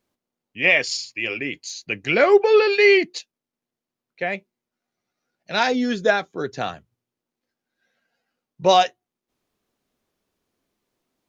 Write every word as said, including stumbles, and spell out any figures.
Yes, the elites, the global elite. Okay. And I used that for a time. But